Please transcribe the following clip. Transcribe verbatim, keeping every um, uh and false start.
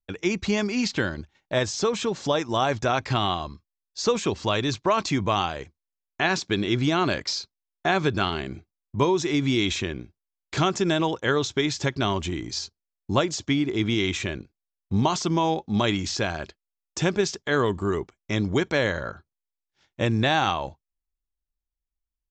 at eight p m Eastern at social flight live dot com. Social Flight is brought to you by Aspen Avionics, Avidyne, Bose Aviation, Continental Aerospace Technologies, Lightspeed Aviation, Massimo MightySat, Tempest Aero Group, and Whip Air. And now,